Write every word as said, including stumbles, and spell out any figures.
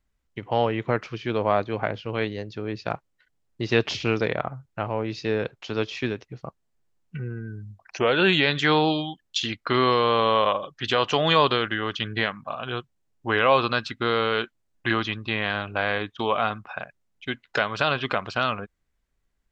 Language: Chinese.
女朋友一块儿出去的话，就还是会研究一下一些吃的呀，然后一些值得去的地方。嗯，主要就是研究几个比较重要的旅游景点吧，就围绕着那几个旅游景点来做安排，就赶不上了就赶不上了。